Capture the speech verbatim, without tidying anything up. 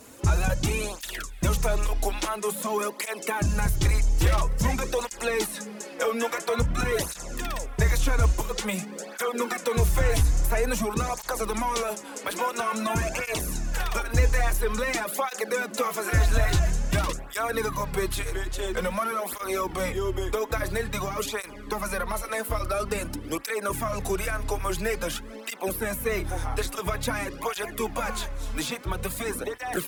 Aladdin, Deus tá no comando, sou eu quem tá na street. Yo, nunca tô no place, eu nunca tô no place. Niggas tryna book me, eu nunca tô no face. Saí no jornal por causa da mola, mas meu nome não é esse. Planeta é assembleia, fuck it, eu tô a fazer as leis. Yo, yo nigga com bitch, eu não moro não fuck eu bem. Dou gás nele, digo ao Shen. Tô a fazer a massa, nem falo de al dente. No treino eu falo coreano com meus niggas, tipo um sensei. Deixa-te levar chai, depois é que tu bates. Legítima defesa, prefiro